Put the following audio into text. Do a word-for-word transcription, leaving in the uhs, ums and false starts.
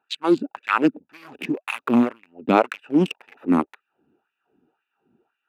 یَتھ منٛز اچانک برٛونٛٹھ چھُ اکھ مردار گژھان خوفناک